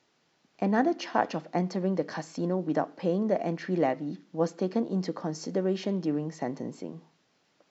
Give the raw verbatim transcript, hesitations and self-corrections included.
another charge of entering the casino without paying the entry levy was taken into consideration during sentencing